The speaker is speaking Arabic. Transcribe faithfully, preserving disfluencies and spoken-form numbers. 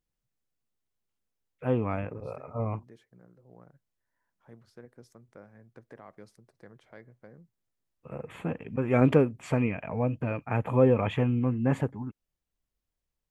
ايوه هيبص لك ايوه. بيدش هنا اللي هو هيبص لك يا اسطى، انت انت بتلعب يا اسطى، انت بتعملش حاجه، فاهم؟ ف... يعني انت ثانيه، او انت هتغير عشان الناس هتقول